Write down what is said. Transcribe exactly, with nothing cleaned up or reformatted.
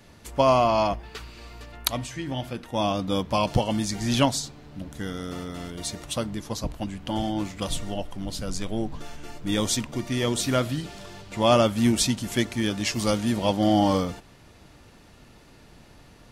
pas à me suivre en fait quoi, de, par rapport à mes exigences. Donc euh, c'est pour ça que des fois ça prend du temps, je dois souvent recommencer à zéro. Mais il y a aussi le côté, il y a aussi la vie, tu vois, la vie aussi qui fait qu'il y a des choses à vivre avant. Euh,